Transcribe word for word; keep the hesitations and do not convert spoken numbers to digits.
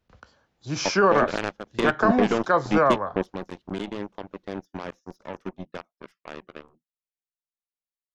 Еще раз, Aufgrund einer я verfehlten kому Bildungspolitik сказала? muss man sich Medienkompetenz meistens autodidaktisch beibringen.